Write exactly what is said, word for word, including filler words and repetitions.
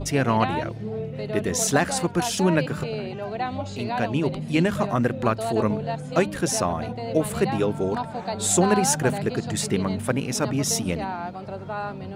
Radio. Dit is slegs vir persoonlike gebruik en kan nie op enige ander platform uitgesaai of gedeel word sonder die skriftelike toestemming van die S A B C nie.